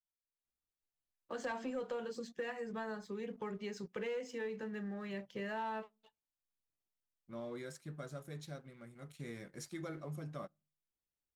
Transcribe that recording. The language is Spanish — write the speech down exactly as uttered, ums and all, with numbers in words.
O sea, fijo, todos los hospedajes van a subir por diez su precio y dónde me voy a quedar. No, obvio es que pasa fecha, me imagino que es que igual aún falta.